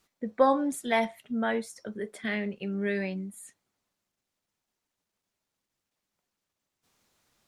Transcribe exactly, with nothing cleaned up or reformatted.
The bombs left most of the town in ruins.